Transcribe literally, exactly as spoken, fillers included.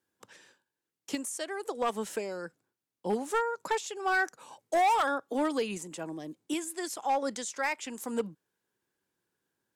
consider the love affair over, question mark, or, or ladies and gentlemen, is this all a distraction from the